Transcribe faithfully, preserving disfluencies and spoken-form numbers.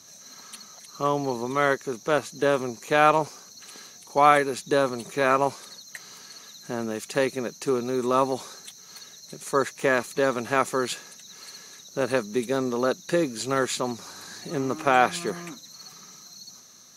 Home of America's best Devon cattle, quietest Devon cattle, and they've taken it to a new level. At first calf Devon heifers that have begun to let pigs nurse them in the pasture.